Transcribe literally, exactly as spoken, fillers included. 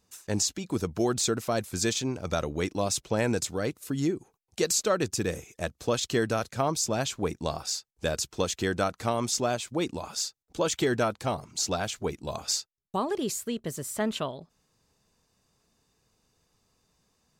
and speak with a board-certified physician about a weight loss plan that's right for you. Get started today at plushcare.com slash weight loss. That's plushcare.com slash weight loss. plushcare.com slash weight loss. Quality sleep is essential.